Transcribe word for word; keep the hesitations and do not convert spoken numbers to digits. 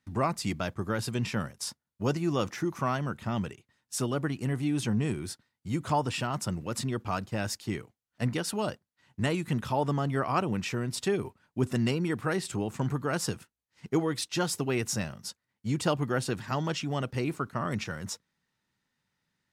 Brought to you by Progressive Insurance. Whether you love true crime or comedy, celebrity interviews or news, you call the shots on what's in your podcast queue. And guess what? Now you can call them on your auto insurance too with the Name Your Price tool from Progressive. It works just the way it sounds. You tell Progressive how much you want to pay for car insurance,